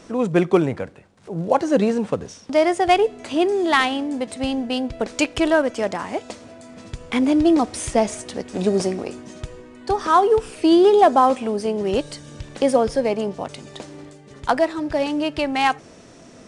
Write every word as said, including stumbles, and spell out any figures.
Loose बिल्कुल नहीं करते. What is the reason for this? There is a very thin line between being particular with your diet and then being obsessed with losing weight. So how you feel about losing weight is also very important. अगर हम कहेंगे कि मैं